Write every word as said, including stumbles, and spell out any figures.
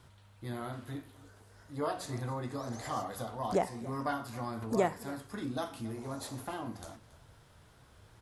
You know, you actually had already got in the car, is that right? Yeah. So you were about to drive away. Yeah. So it's pretty lucky that you actually found her.